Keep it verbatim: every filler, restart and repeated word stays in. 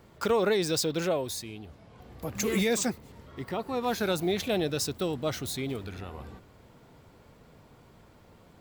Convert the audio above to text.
Kro Race da se održava u Sinju. Pa ču, jesam. I kako je vaše razmišljanje da se to baš u Sinju održava?